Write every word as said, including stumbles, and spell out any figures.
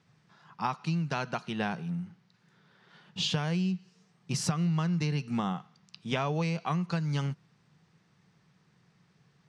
aking dadakilain. Siya'y isang mandirigma, Yahweh ang kanyang